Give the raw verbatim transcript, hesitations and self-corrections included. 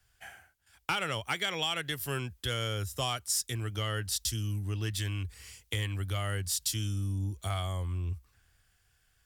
I don't know. I got a lot of different uh, thoughts in regards to religion, in regards to um,